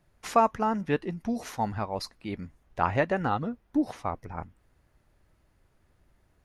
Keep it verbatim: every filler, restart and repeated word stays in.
Buchfahrplan wird in Buchform herausgegeben, daher der Name Buchfahrplan.